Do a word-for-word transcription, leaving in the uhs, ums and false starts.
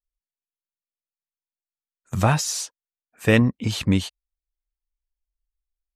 Was, wenn ich mich